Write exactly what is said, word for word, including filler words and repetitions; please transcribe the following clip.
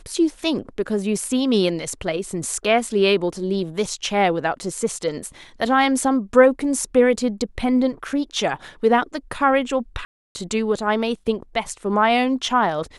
Perhaps you think, because you see me in this place and scarcely able to leave this chair without assistance, that I am some broken-spirited, dependent creature, without the courage or power to do what I may think best for my own child,